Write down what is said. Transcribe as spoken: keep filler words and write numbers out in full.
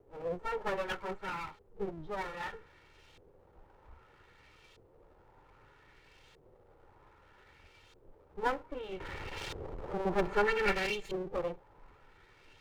Comunque qual è la cosa peggiore? Molti sono persone che magari si interessano